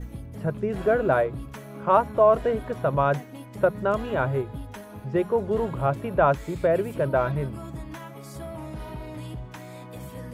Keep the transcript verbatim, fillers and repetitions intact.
छत्तीसगढ़ लाइ ख़ासि तौर ते हिकु समाज सतनामी आहे जेको गुरु घासीदास जी पैरवी कंदा आहिनि।